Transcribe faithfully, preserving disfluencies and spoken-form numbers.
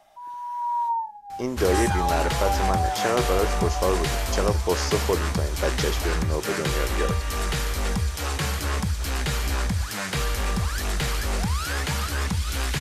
این دایه بی‌معرفت منه. چقدر برات خوشحال بودیم، چقدر قصه خوردیم تا این بچه‌اش به نو به دنیا بیاد.